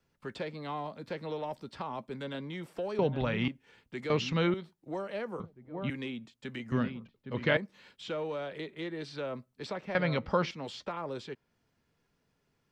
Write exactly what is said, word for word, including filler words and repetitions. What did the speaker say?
for taking all, taking a little off the top, and then a new foil blade to go smooth wherever you need to be groomed. Okay, so uh, it, it is um, it's like having a personal stylist.